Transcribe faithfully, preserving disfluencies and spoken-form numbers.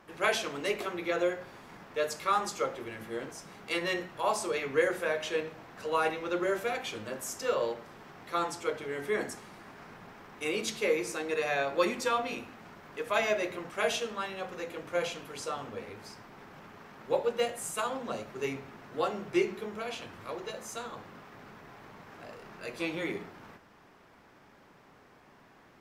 depression, when they come together, that's constructive interference. And then also a rarefaction colliding with a rarefaction. That's still constructive interference. In each case, I'm going to have, well, you tell me, if I have a compression lining up with a compression for sound waves, what would that sound like with a one big compression? How would that sound? I, I can't hear you.